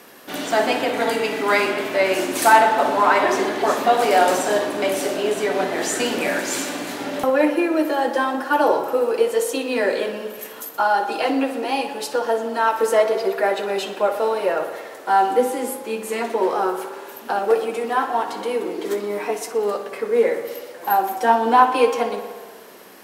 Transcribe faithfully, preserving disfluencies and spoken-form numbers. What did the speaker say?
So I think it'd really be great if they try to put more items in the portfolio so it makes it easier when they're seniors. We're here with uh, Dom Cuddle, who is a senior in uh, the end of May, who still has not presented his graduation portfolio. Um, this is the example of uh, what you do not want to do during your high school career. Uh, Dom will not be attending